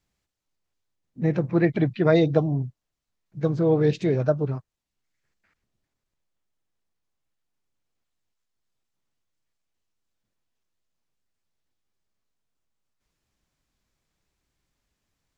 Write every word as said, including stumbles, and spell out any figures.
नहीं तो पूरी ट्रिप की भाई एकदम एकदम से वो वेस्ट ही हो जाता पूरा.